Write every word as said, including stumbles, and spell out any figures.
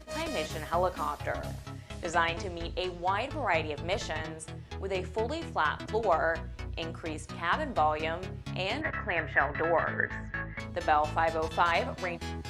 multi-mission helicopter. Designed to meet a wide variety of missions with a fully flat floor, increased cabin volume, and clamshell doors. The Bell five oh five ranges